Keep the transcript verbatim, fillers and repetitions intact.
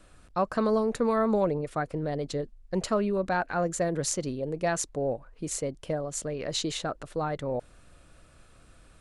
I'll come along tomorrow morning if I can manage it, and tell you about Alexandra City and the gas bore, he said carelessly as she shut the fly door.